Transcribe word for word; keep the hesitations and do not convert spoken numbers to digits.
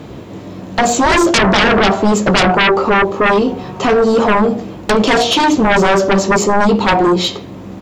A series of biographies about Gokul Puri, Tang Yi Hong, and Cassius Moses was recently published.